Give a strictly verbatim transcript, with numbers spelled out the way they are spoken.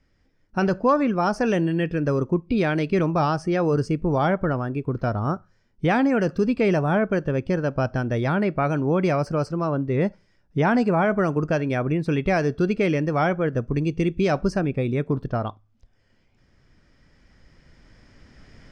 அந்த கோவில் வாசலில் நின்றுட்டு இருந்த ஒரு குட்டி யானைக்கு ரொம்ப ஆசையாக ஒரு சீப்பு வாழைப்பழம் வாங்கி கொடுத்தாராம். யானையோட துதிக்கையில் வாழைப்பழத்தை வைக்கிறத பார்த்த அந்த யானை பாகன் ஓடி அவசர அவசரமாக வந்து, யானைக்கு வாழைப்பழம் கொடுக்காதீங்க அப்படின்னு சொல்லிட்டு அது துதிக்கையிலேருந்து வாழைப்பழத்தை பிடுங்கி திருப்பி அப்புசாமி கையிலேயே கொடுத்துட்டாராம்.